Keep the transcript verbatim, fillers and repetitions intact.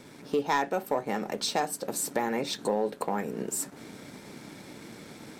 He had before him a chest of Spanish gold coins.